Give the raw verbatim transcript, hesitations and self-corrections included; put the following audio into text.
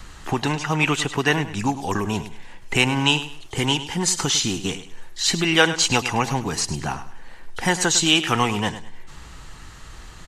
등 혐의로 체포된 미국 언론인 데니, 데니 펜스터 씨에게 십일 년 징역형을 선고했습니다. 펜스터 씨의 변호인은